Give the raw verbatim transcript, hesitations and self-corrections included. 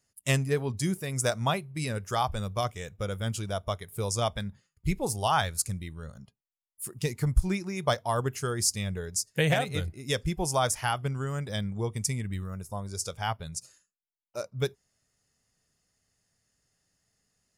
and it will do things that might be a drop in a bucket, but eventually that bucket fills up and people's lives can be ruined for, completely by arbitrary standards. They have it, been. It, yeah, people's lives have been ruined and will continue to be ruined as long as this stuff happens. Uh, but